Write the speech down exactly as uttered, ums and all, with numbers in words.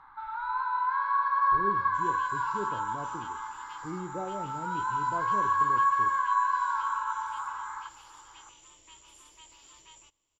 Ой, дед, ты что там в натуре? Ты и давай на них не базарь, блядь, тут.